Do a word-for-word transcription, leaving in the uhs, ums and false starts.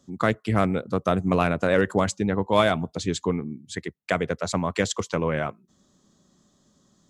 kaikkihan, tota, nyt mä lainataan Eric Weinsteinia koko ajan, mutta siis kun sekin kävi tätä samaa keskustelua ja